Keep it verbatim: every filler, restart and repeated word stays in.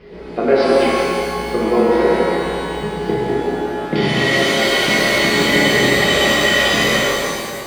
A message from Montreal.